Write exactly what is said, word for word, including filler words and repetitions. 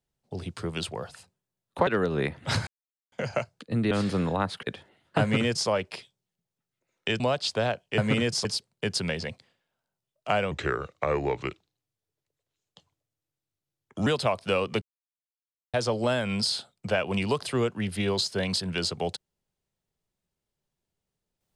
will he prove his worth? Quite early. Indiana Jones and the Last Kid. I mean, it's like, it's much that, I mean, it's, it's, it's amazing. I don't care. I love it. Real talk, though, the has a lens that when you look through it reveals things invisible to